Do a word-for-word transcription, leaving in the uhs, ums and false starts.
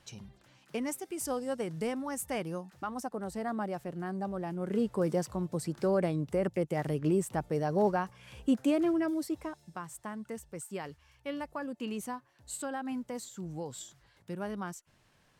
Coaching. En este episodio de Demo Estéreo vamos a conocer a María Fernanda Molano Rico. Ella es compositora, intérprete, arreglista, pedagoga y tiene una música bastante especial en la cual utiliza solamente su voz, pero además